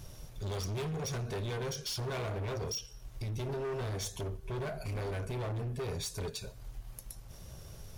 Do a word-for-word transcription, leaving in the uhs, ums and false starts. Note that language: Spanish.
Los miembros anteriores son alargados y tienen una estructura relativamente estrecha.